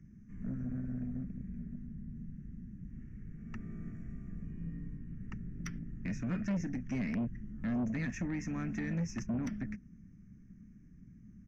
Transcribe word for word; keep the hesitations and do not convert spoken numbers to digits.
Yeah, so I've updated the game, and the actual reason why I'm doing this is not because